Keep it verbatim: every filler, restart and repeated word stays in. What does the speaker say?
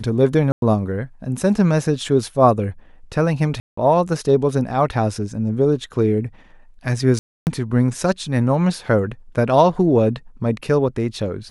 to live there no longer, and sent a message to his father, telling him to have all the stables and outhouses in the village cleared, as he was going to bring such an enormous herd that all who would might kill what they chose.